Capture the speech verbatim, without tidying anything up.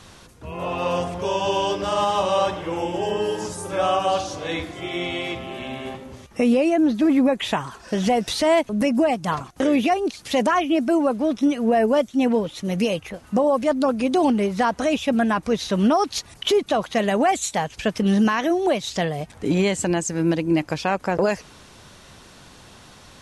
A v konaniu strasznej chwili jejem z ludzi łeksza, że pse wygłeda. Różańc przeważnie był łełetnie ósmy wieczór. Było wiadno giduny, zapraszamy na pustą noc, czy to chcele łestać, przy tym zmarłym łestele. Ja się nazywam Regina Koszałka.